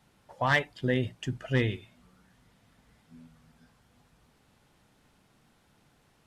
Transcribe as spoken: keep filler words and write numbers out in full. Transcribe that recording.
Quietly to pray.